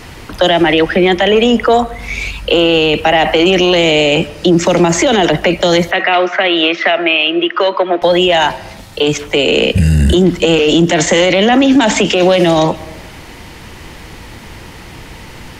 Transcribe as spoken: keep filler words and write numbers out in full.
doctora María Eugenia Talerico, eh, para pedirle información al respecto de esta causa, y ella me indicó cómo podía este, mm. in, eh, interceder en la misma, así que bueno...